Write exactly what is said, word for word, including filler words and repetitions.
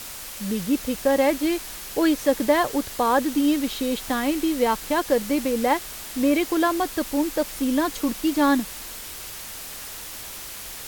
मिगी फिकर ऐ जे होई सकदा ऐ उत्पाद दियें विशेशताएं दी व्याख्या करदे बेल्लै मेरे कोला म्हत्तवपूर्ण तफसीलां छुड़की जान।